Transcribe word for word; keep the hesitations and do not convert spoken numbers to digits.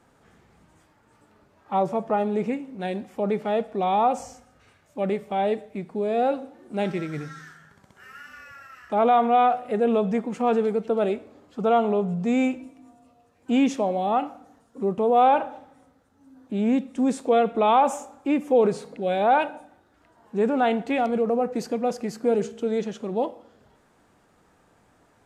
Alpha prime लिखी nine forty five plus forty five इकुয়াল ninety degree. তাহলে আমরা এদের লব্ধি খুব সহজে বের করতে পারি। সুতরাং লব্ধি ই সমান রুট ওভার ই two square plus E four square, যেহেতু নাইনটি আমি root over P square plus কি স্কোয়ার সূত্র দিয়ে শেষ করবো।